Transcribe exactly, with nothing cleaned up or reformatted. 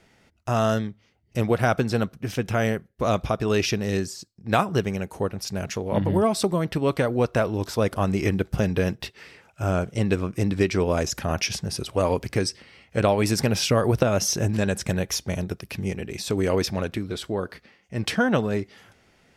Um, and what happens in a, if an entire uh, population is not living in accordance to natural law. Mm-hmm. But we're also going to look at what that looks like on the independent, uh, indiv- individualized consciousness as well, because it always is going to start with us, and then it's going to expand to the community. So we always want to do this work internally,